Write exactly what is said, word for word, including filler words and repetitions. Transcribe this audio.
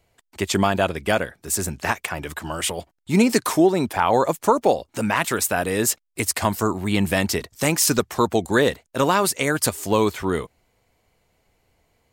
Get your mind out of the gutter. This isn't that kind of commercial. You need the cooling power of Purple, the mattress that is. It's comfort reinvented thanks to the Purple Grid. It allows air to flow through.